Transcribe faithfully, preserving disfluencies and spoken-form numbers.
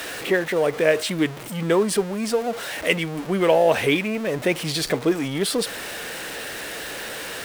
character like that, you would, you know, he's a weasel, and you, we would all hate him and think he's just completely useless.